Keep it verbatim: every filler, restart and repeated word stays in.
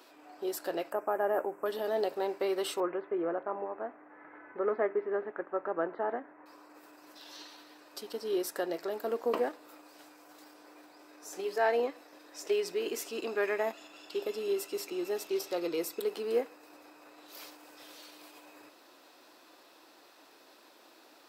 ये इसका नेक का पार्ट आ रहा है। ऊपर जो है ना नेक लाइन पे इधर शोल्डर्स पे ये वाला काम हुआ हुआ है। दोनों साइड पे इसी तरह से कटवर्क का बंच आ रहा है। ठीक है जी, ये इसका नेक लाइन का लुक हो गया। स्लीव्स आ रही हैं, स्लीव्स भी इसकी एम्ब्रॉयडर्ड है। ठीक है जी, ये इसकी स्लीव्स हैं। स्लीव्स के आगे लेस भी लगी हुई है।